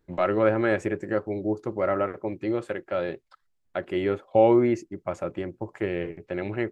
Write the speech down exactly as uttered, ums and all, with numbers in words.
Sin embargo, déjame decirte que fue un gusto poder hablar contigo acerca de aquellos hobbies y pasatiempos que tenemos en